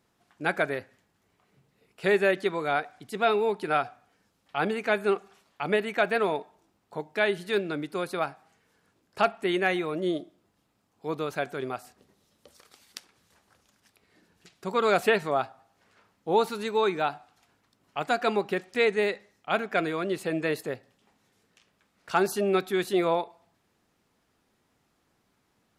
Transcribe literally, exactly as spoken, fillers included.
中で経済規模が一番大きなアメリカでの、アメリカでの国会批准の見通しは立っていないように報道されております。ところが政府は大筋合意があたかも決定であるかのように宣伝して、関心の中心を